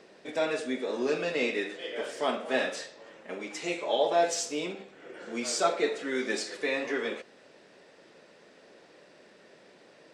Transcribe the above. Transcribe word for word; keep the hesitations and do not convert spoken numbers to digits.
What we've done is we've eliminated the front vent, and we take all that steam, we suck it through this fan-driven